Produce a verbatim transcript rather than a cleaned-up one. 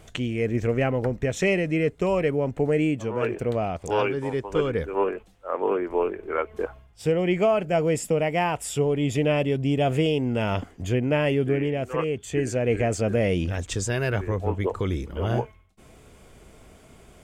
che ritroviamo con piacere. Direttore, buon pomeriggio, ben trovato. Salve direttore. Voi. A voi, voi, grazie. Se lo ricorda questo ragazzo originario di Ravenna, gennaio duemilatré, Cesare Casadei? Il Cesena era proprio molto, piccolino, eh?